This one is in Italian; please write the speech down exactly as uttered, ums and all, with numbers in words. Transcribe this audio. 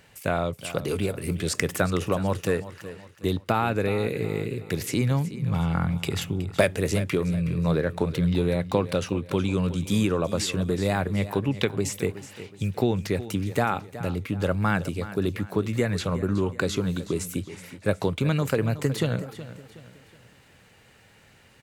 questa sua teoria, per esempio scherzando sulla morte del padre eh, persino, ma anche su, beh, per esempio uno dei racconti migliori raccolta sul poligono di tiro, la passione per le armi. Ecco, tutte queste incontri, attività, dalle più drammatiche a quelle più quotidiane, sono per lui l'occasione di questi racconti. Ma non faremo attenzione